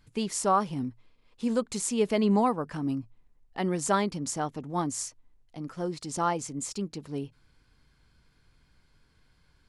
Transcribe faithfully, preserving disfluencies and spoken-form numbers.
Thief saw him. He looked to see if any more were coming, and resigned himself at once, and closed his eyes instinctively.